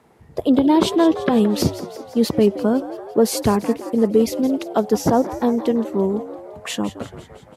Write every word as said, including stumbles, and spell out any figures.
The "International Times" newspaper was started in the basement of the Southampton Row bookshop.